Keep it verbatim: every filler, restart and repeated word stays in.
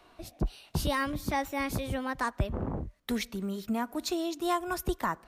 și am șase ani și jumătate. Tu știi, Mihnea, cu ce ești diagnosticat?